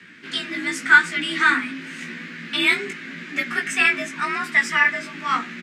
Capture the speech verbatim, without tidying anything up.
in the viscosity high, and the quicksand is almost as hard as a wall.